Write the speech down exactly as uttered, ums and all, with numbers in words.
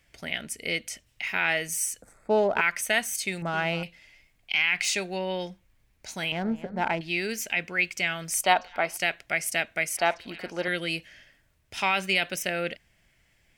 plans. It has full access to my actual plans that I use. I break down step by step by step by step. You could literally pause the episode,